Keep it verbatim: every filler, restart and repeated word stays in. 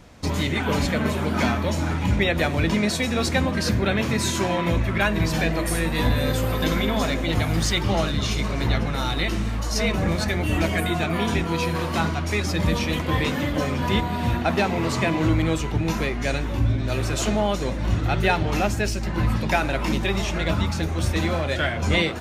Con lo schermo sbloccato, quindi abbiamo le dimensioni dello schermo che sicuramente sono più grandi rispetto a quelle del suo fratello minore, quindi abbiamo un sei pollici come diagonale, sempre uno schermo Full H D da milleduecentottanta per settecentoventi punti, abbiamo uno schermo luminoso comunque allo stesso modo, abbiamo la stessa tipo di fotocamera, quindi tredici megapixel posteriore, certo. E